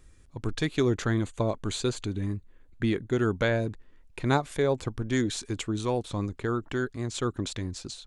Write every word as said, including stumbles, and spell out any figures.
A particular train of thought persisted in, be it good or bad, cannot fail to produce its results on the character and circumstances.